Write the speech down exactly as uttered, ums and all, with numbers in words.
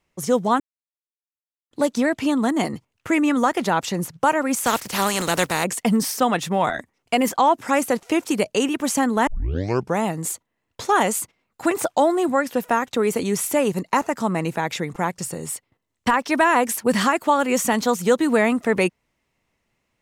you'll want, like European linen, premium luggage options, buttery soft Italian leather bags, and so much more. And is all priced at fifty to eighty percent less than brands. Plus, Quince only works with factories that use safe and ethical manufacturing practices. Pack your bags with high-quality essentials you'll be wearing for vacation.